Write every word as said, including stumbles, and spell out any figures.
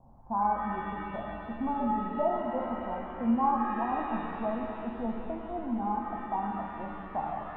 how you should say. It might be very difficult to not want a place if you're simply not a fan of this style.